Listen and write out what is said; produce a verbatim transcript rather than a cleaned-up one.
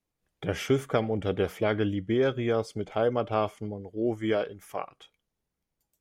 Das Schiff kam unter der Flagge Liberias mit Heimathafen Monrovia in Fahrt.